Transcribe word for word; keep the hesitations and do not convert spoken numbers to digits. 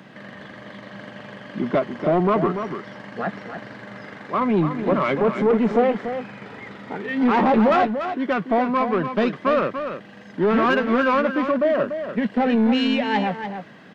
You've got foam rubber. What? What? Well, I mean, well, I mean what, what, what's, what'd you say? You, I had what? what? You got foam rubber and fake fur. You're an, art, you're an artificial bear. You're telling me I have...